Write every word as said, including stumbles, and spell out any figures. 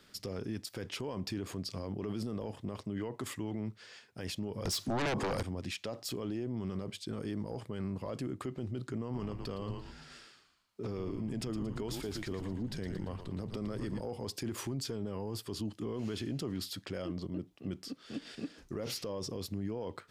da jetzt Fat Joe am Telefon zu haben. Oder wir sind dann auch nach New York geflogen, eigentlich nur als Urlaub, einfach mal die Stadt zu erleben. Und dann habe ich da eben auch mein Radio-Equipment mitgenommen und habe da äh, ein Interview mit Ghostface Killah von Wu-Tang gemacht und habe dann da eben auch aus Telefonzellen heraus versucht, irgendwelche Interviews zu klären, so mit, mit Rapstars aus New York.